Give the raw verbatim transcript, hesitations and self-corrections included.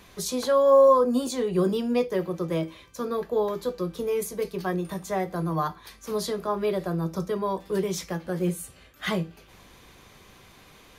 史上にじゅうよにんめということで、そのこうちょっと記念すべき場に立ち会えたのは、その瞬間を見れたのはとても嬉しかったです。はい。